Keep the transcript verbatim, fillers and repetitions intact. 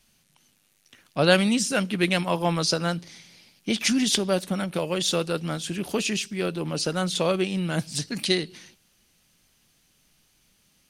آدمی نیستم که بگم آقا مثلا یه جوری صحبت کنم که آقای سادات منصوری خوشش بیاد و مثلا صاحب این منزل که